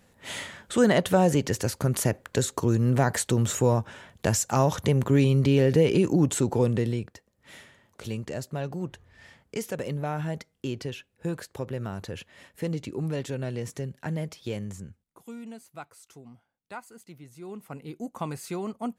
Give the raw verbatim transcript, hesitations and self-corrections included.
So in etwa sieht es das Konzept des grünen Wachstums vor, das auch dem Green Deal der E U zugrunde liegt. Klingt erstmal gut, ist aber in Wahrheit ethisch höchst problematisch, findet die Umweltjournalistin Annette Jensen. Grünes Wachstum. Das ist die Vision von E U-Kommission und